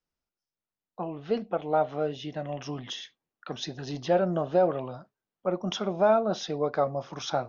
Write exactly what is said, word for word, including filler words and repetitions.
El vell parlava girant els ulls, com si desitjara no veure-la per a conservar la seua calma forçada.